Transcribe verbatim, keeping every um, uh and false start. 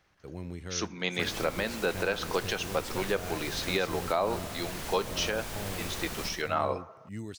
Subministrament de tres cotxes patrulla policia local i un cotxe institucional.